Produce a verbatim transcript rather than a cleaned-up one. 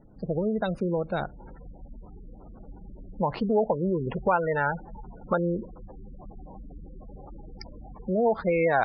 ผมก็ไม่มีตังค์ซื้อรถอ่ะหมอคิดดูว่าผมอยู่ทุกวันเลยนะมันไม่โอเคอ่ะ